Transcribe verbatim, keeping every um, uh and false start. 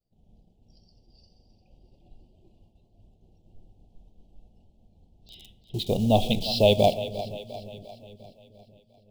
He's got nothing to say back.